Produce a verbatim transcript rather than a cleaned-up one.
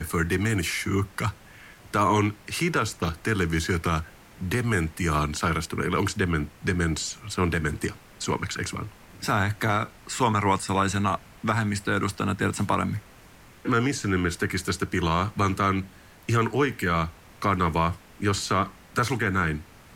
för demenssjuka. Tämä on hidasta televisiota dementiaan sairastuneille. Onko demens, demens, se on dementia suomeksi, eikö vaan? Sä ehkä suomenruotsalaisena vähemmistöedustajana tiedät sen paremmin. Mä en missään nimessä tekisi tästä pilaa, vaan tämä on ihan oikea kanava, jossa, tässä lukee näin.